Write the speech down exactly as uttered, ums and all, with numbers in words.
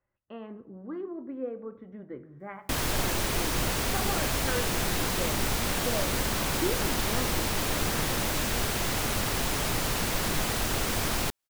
and we will be able to do the exact same thing. Someone encouraged me today that even